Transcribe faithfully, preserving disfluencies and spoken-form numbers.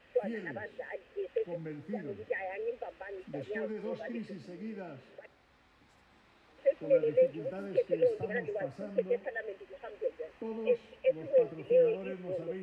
fiel, convencido, después de dos crisis seguidas, con las dificultades que estamos pasando, todos los patrocinadores nos habéis